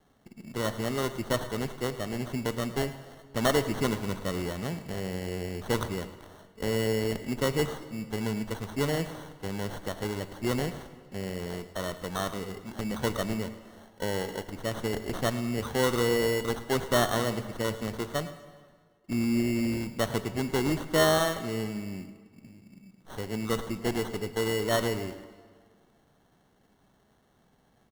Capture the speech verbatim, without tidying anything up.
relacionándolo quizás con esto, también es importante tomar decisiones en nuestra vida, ¿no? Eh, Sergio, eh, muchas veces tenemos muchas opciones, tenemos que hacer elecciones eh, para tomar el mejor camino, o, o quizás eh, esa mejor eh, respuesta a unas necesidades que nos surjan. Y bajo tu punto de vista, eh, según los criterios que te puede dar el